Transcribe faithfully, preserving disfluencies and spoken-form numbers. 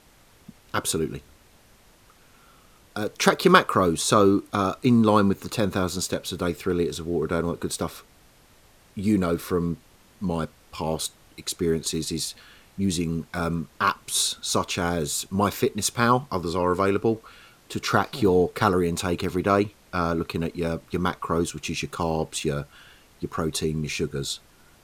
Absolutely. Uh, track your macros, so uh, in line with the ten thousand steps a day, three litres of water a day, and all that good stuff. You know from my past experiences is using um, apps such as MyFitnessPal, others are available, to track your calorie intake every day, uh, looking at your, your macros, which is your carbs, your your protein, your sugars.